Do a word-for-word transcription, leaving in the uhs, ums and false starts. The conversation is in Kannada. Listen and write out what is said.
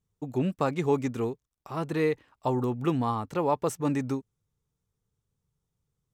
ಗುಂಪಾಗಿ ಹೋಗಿದ್ರು, ಆದ್ರೆ ಅವ್ಳೊಬ್ಳು ಮಾತ್ರ ವಾಪಸ್ ಬಂದಿದ್ದು.